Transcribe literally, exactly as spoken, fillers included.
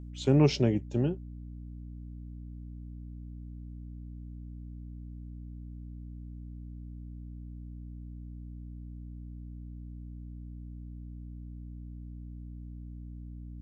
Senin hoşuna gitti mi?